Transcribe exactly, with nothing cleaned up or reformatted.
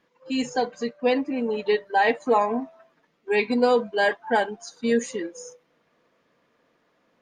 He subsequently needed lifelong, regular blood transfusions.